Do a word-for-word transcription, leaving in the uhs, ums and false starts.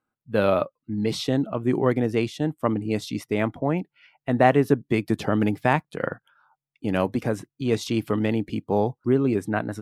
the mission of the organization from an E S G standpoint. And that is a big determining factor, you know, because E S G for many people really is not necessarily